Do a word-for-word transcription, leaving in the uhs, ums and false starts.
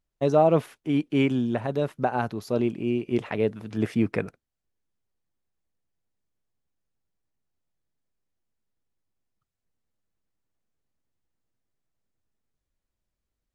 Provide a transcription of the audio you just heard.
عايز اعرف ايه ايه الهدف بقى، هتوصلي لايه، ايه الحاجات اللي فيه وكده.